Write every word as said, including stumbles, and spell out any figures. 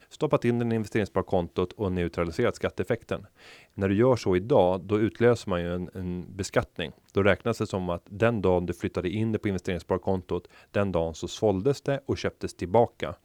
stoppat in den i investeringssparkontot och neutraliserat skatteeffekten. När du gör så idag, då utlöser man ju en, en beskattning. Då räknas det som att den dagen du flyttade in det på investeringssparkontot, den dagen så såldes det och köptes tillbaka.